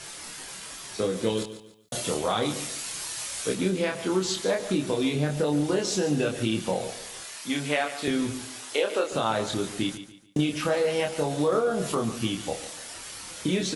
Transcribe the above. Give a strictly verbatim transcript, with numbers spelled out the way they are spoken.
So it goes to right. But you have to respect people. You have to listen to people. You have to empathize with people. You try to have to learn from people. He used to